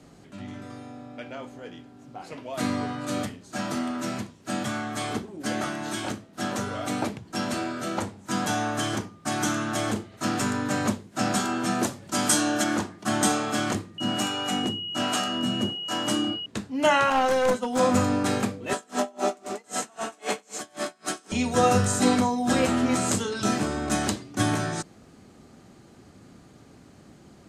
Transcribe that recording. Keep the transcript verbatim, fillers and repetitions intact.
And now Freddie, some wise words, please. Ooh, yeah. All right. Now there's a woman, let's call her Miss. He works in a wicked saloon.